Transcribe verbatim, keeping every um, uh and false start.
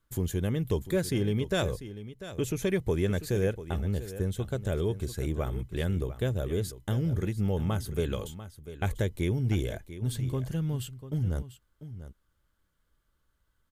funcionamiento casi ilimitado. Los usuarios podían acceder a un extenso catálogo que se iba ampliando cada vez a un ritmo más veloz, hasta que un día nos encontramos una